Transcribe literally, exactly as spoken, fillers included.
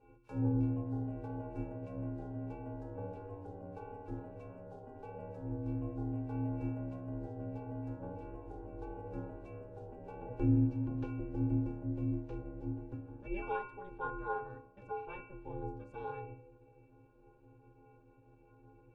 I twenty-five driver is a high-performance design.